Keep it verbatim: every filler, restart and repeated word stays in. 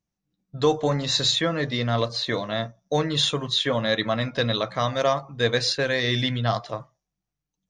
Dopo ogni sessione di inalazione, ogni soluzione rimanente nella camera deve essere eliminata.